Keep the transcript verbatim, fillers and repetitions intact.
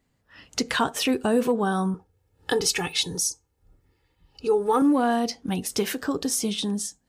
to cut through overwhelm and distractions. Your one word makes difficult decisions